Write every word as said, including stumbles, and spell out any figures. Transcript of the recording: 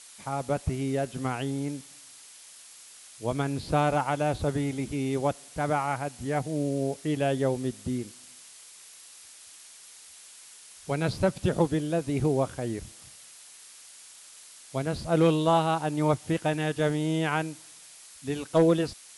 صحابته أجمعين ومن سار على سبيله واتبع هديه إلى يوم الدين. ونستفتح بالذي هو خير، ونسأل الله أن يوفقنا جميعا للقول